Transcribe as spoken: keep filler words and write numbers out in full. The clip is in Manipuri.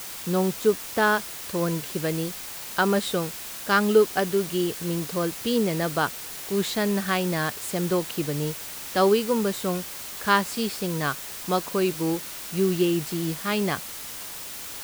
ꯅꯣꯡꯆꯨꯞꯇ ꯊꯣꯟꯈꯤꯕꯅꯤ ꯑꯃꯁꯨꯡ ꯀꯥꯡꯂꯨꯞ ꯑꯗꯨꯒꯤ ꯃꯤꯡꯊꯣꯜ ꯄꯤꯅꯅꯕ ꯀꯨꯁꯟ ꯍꯥꯏꯅ ꯁꯦꯝꯗꯣꯛꯈꯤꯕꯅꯤ, ꯇꯧꯏꯒꯨꯝꯕꯁꯨꯡ ꯈꯥꯁꯤꯁꯤꯡꯅ ꯃꯈꯣꯏꯕꯨ ꯌꯨꯌꯦꯓꯤ ꯍꯥꯏꯅ